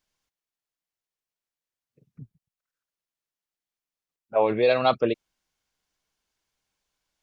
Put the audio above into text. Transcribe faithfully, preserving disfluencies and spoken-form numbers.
La volvieran una película.